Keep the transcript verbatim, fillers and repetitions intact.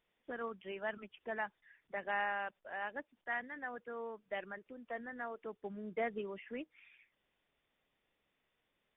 سره ډرایور مې چې کله دغه هغه ته ننوتو درملتون ته ننوتو په موږ ډزې وشوې